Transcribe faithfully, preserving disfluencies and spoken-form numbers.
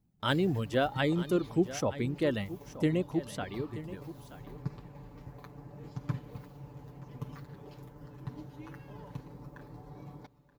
आनी म्हज्या आईन तर खूब शॉपिंग केलें, तिणें खूब साडयो घेतल्यो.